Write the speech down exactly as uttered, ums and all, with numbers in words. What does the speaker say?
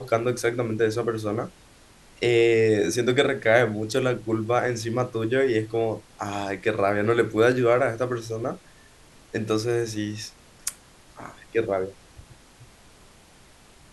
buscando exactamente esa persona, eh, siento que recae mucho la culpa encima tuyo y es como, ay, qué rabia, no le pude ayudar a esta persona. Entonces decís, ay, qué rabia.